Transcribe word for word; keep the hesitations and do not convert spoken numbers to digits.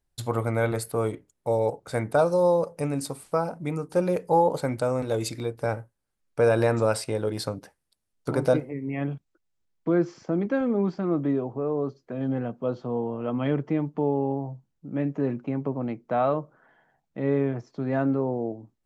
Por lo general estoy o sentado en el sofá viendo tele o sentado en la bicicleta pedaleando hacia el horizonte. ¿Tú qué Oh, qué tal? genial. Pues a mí también me gustan los videojuegos, también me la paso la mayor tiempo, mente del tiempo conectado, eh, estudiando